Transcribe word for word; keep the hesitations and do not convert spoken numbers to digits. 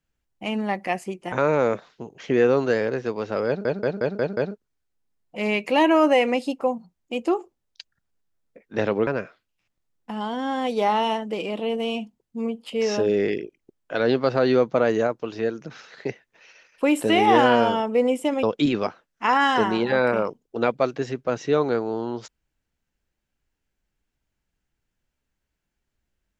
en la casita. Ah, ¿y de dónde eres? Pues a ver, ver, ver, ver, ver, ver. Eh, claro, de México. ¿Y tú? De República Dominicana. Ah, ya, de R D. Muy chido. Sí. El año pasado yo iba para allá, por cierto. ¿Fuiste Tenía, a, viniste a no, México? iba. Ah, ok. Tenía una participación en un